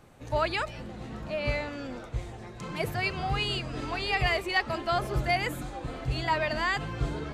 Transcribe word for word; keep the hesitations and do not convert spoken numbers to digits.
Pollo. Eh, estoy muy, muy agradecida con todos ustedes y la verdad